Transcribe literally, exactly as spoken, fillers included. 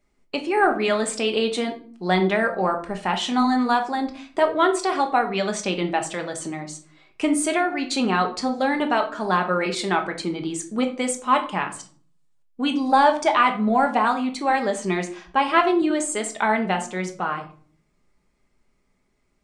If you're a real estate agent, lender, or professional in Loveland that wants to help our real estate investor listeners, consider reaching out to learn about collaboration opportunities with this podcast. We'd love to add more value to our listeners by having you assist our investors by